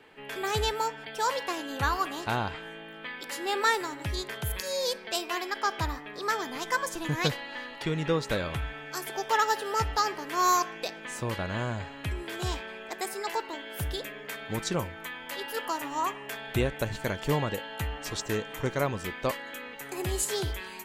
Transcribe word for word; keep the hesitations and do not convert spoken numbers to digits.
来年も今日みたいに祝おうね。ああ。いちねんまえのあの日、好きって言われなかったら今はないかもしれない。急にどうしたよ。あそこから始まったんだなーって。そうだな。ねえ、私のこと好き？もちろん。いつから？出会った日から今日まで、そしてこれからもずっと。嬉しい。